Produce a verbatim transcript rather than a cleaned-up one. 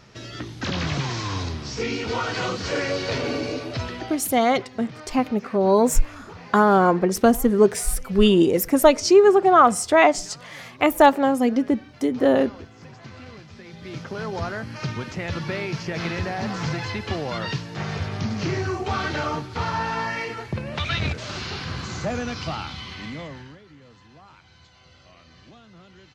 C one oh three percent with technicals, um, but it's supposed to look squeezed because like she was looking all stretched and stuff, and I was like, did the did the Clearwater with Tampa Bay checking in at sixty-four. Q one oh five. Seven o'clock.